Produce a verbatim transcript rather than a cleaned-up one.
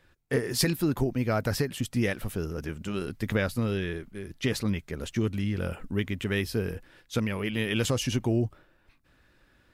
øh, selvfede komikere, der selv synes, de er alt for fede. Og det, du ved, det kan være sådan noget øh, Jeselnik, eller Stuart Lee, eller Ricky Gervais, øh, som jeg jo eller så synes er gode.